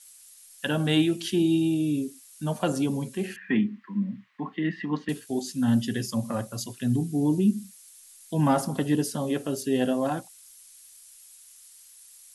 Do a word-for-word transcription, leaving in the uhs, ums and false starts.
era meio que não fazia muito efeito, né? Porque se você fosse na direção que ela está sofrendo bullying, o máximo que a direção ia fazer era lá